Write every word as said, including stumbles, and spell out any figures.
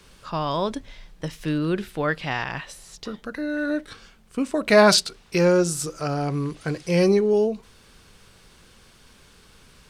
called the Food Forecast. Food Forecast is um, an annual